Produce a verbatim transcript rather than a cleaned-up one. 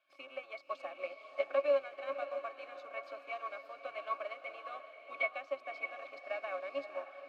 seducirle y esposarle. El propio Donald Trump ha compartido en su red social una foto del hombre detenido cuya casa está siendo registrada ahora mismo.